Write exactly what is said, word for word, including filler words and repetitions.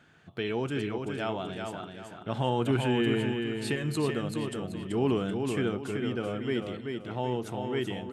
北欧这几个国家玩了一下，然后就是先坐的那种游轮去了隔壁的瑞典，然后从瑞典